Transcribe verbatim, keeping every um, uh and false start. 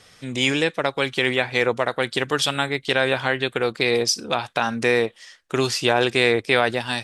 Imprescindible para cualquier viajero, para cualquier persona que quiera viajar, yo creo que es bastante crucial que, que vayas a